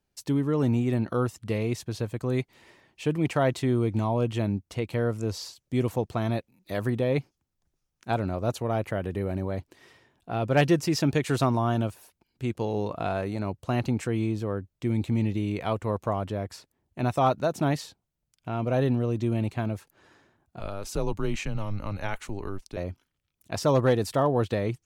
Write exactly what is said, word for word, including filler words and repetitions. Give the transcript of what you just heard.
Do we really need an Earth Day specifically? Shouldn't we try to acknowledge and take care of this beautiful planet every day? I don't know. That's what I try to do anyway. Uh, but I did see some pictures online of people, uh, you know, planting trees or doing community outdoor projects. And I thought, that's nice. Uh, but I didn't really do any kind of uh, celebration on, on actual Earth Day. I celebrated Star Wars Day